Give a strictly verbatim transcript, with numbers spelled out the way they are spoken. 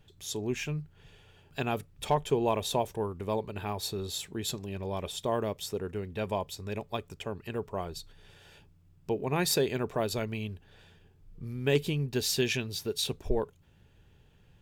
solution. And I've talked to a lot of software development houses recently and a lot of startups that are doing DevOps, and they don't like the term enterprise. But when I say enterprise, I mean making decisions that support